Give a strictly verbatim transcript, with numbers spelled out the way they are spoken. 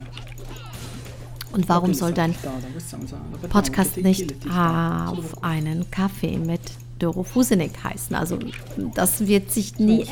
Und warum soll dein Podcast nicht Auf einen Kaffee mit Doro Fusenek heißen? Also das wird sich nie